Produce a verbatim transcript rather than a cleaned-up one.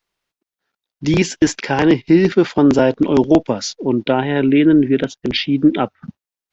Dies ist keine Hilfe von Seiten Europas, und daher lehnen wir das entschieden ab.